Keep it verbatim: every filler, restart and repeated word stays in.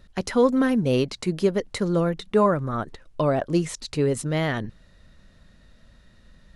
I told my maid to give it to Lord Dorimont, or at least to his man.